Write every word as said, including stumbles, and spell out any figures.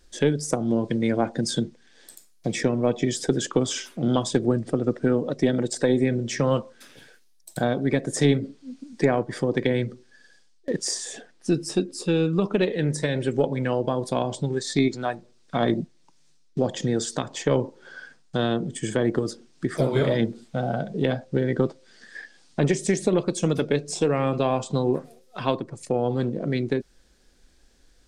two, it's Dan Morgan, Neil Atkinson and Sean Rogers to discuss a massive win for Liverpool at the Emirates Stadium. And Sean, uh, we get the team the hour before the game. It's to, to, to look at it in terms of what we know about Arsenal this season. I, I watched Neil's stats show, uh, which was very good before oh, the yeah. game. Uh, yeah, really good. And just, just to look at some of the bits around Arsenal, how they're performing. I mean, the